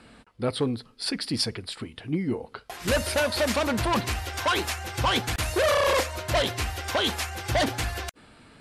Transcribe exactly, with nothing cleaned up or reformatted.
That's on sixty-second Street, New York. Let's have some fun and food. Hoi, hoi, hoi, hoi, hoi.